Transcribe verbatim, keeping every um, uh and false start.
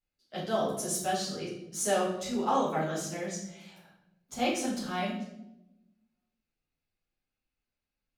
adults especially. So to all of our listeners, take some time